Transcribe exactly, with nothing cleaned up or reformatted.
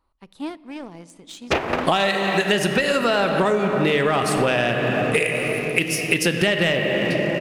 I can't realize that she's... I, there's a bit of a road near us where it, it's, it's a dead end.